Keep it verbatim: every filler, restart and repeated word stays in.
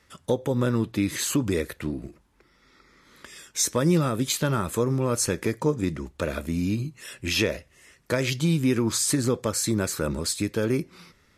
opomenutých subjektů. Spanilá vyčtená formulace ke covidu praví, že každý virus cizopasí na svém hostiteli